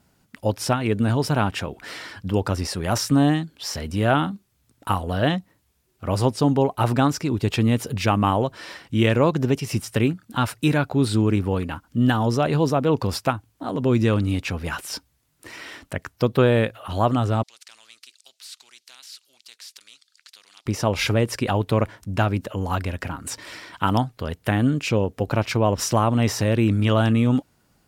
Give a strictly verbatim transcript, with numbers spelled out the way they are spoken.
otca jedného z hráčov. Dôkazy sú jasné, sedia, ale rozhodcom bol afgánsky utečenec Jamal. Je rok dvetisíctri a v Iraku zúri vojna. Naozaj ho zabil Costa? Alebo ide o niečo viac? Tak toto je hlavná zápletka novinky Obscuritas útekstmi, ktorú napísal švédsky autor David Lagercrantz. Áno, to je ten, čo pokračoval v slávnej sérii Millennium